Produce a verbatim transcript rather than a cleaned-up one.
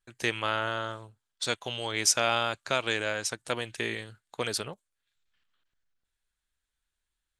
el tema, o sea, como esa carrera exactamente con eso, ¿no?